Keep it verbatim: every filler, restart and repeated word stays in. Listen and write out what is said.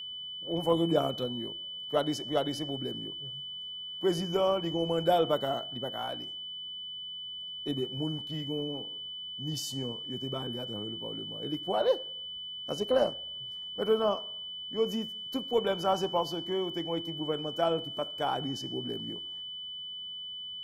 On faut bien entendre yo. Pour adresser pour adresser problème yo. Président, il a un mandat, il pas pas aller. Eh bien, moun qui ont mission, il te balé à travers le Parlement. Il pour aller. Ça c'est clair. Maintenant, il dit tout problème ça c'est parce que vous avez une équipe gouvernementale qui pas de cas adresser ces problèmes yo.